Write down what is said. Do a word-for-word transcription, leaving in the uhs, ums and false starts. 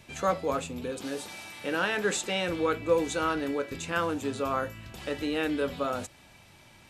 truck washing business, and I understand what goes on and what the challenges are at the end of uh,